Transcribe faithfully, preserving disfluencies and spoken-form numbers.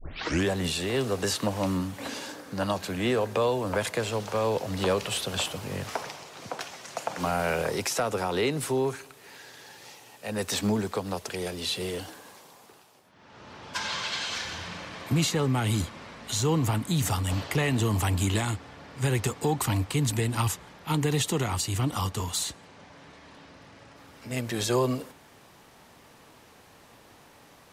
Realiseer, dat is nog een, een atelieropbouw, een werkersopbouw om die auto's te restaureren. Maar ik sta er alleen voor en het is moeilijk om dat te realiseren. Michel Marie, zoon van Ivan en kleinzoon van Guylain, werkte ook van kindsbeen af aan de restauratie van auto's. Neemt uw zoon